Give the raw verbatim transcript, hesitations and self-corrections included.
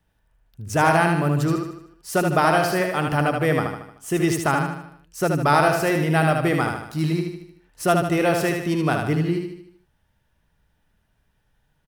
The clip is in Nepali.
जारान मन्जुर सन् बाह्र सय अन्ठानब्बेमा सिविस्तान, सन् बाह्र सय निनानब्बेमा किली, सन् तेह्र सय तिनमा दिल्ली,